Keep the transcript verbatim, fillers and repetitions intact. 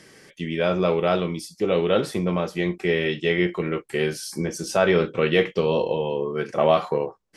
actividad laboral o mi sitio laboral, sino más bien que llegue con lo que es necesario del proyecto o del trabajo.